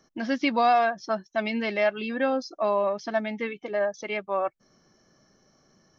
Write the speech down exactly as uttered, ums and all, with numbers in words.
No sé si vos sos también de leer libros o solamente viste la serie por...